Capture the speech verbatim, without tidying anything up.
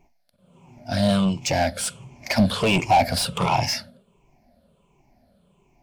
I am Jack's complete lack of surprise.